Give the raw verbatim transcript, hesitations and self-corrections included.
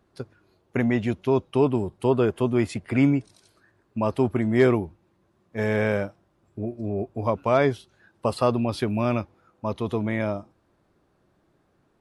premeditou todo, todo, todo esse crime, matou primeiro é, o, o, o rapaz, passado uma semana matou também a,